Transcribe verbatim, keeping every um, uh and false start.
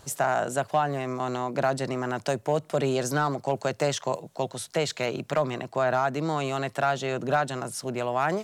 Zahvaljujem ono, građanima na toj potpori jer znamo koliko je teško, koliko su teške i promjene koje radimo i one traže i od građana za sudjelovanje.